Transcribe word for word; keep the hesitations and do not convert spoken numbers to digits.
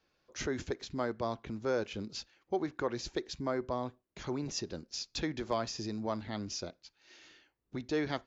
true fixed mobile convergence, what we've got is fixed mobile coincidence, two devices in one handset. We do have